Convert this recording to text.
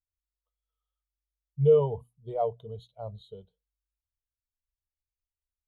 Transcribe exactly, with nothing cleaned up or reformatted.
"No," the alchemist answered.